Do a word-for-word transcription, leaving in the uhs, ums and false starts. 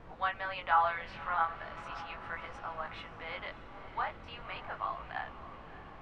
one million dollars from C T U for his election bid. What do you make of all of that?